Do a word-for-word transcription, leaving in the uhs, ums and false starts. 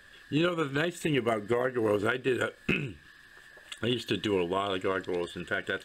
You know, the nice thing about gargoyles, I did a, I used to do a lot of gargoyles. In fact, that's